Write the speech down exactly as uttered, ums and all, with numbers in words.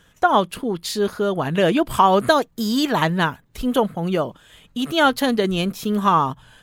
到处吃喝玩乐，又跑到宜兰啊，听众朋友一定要趁着年轻哈，